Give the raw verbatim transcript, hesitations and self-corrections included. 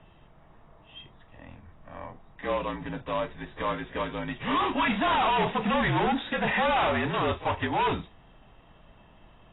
Shit game. Oh god, I'm gonna die to this guy. This guy's only. What is that? Oh, fucking holy rules! Get the hell out of here! No, that's fuck it was.